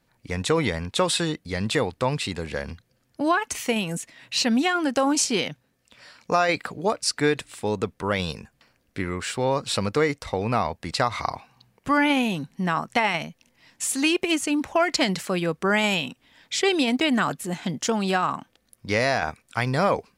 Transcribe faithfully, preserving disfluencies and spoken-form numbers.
研究员就是研究东西的人。What things? 什么样的东西？ Like what's good for the brain. 比如说什么对头脑比较好。Brain, 脑袋。Sleep is important for your brain. 睡眠对脑子很重要。Yeah, I know.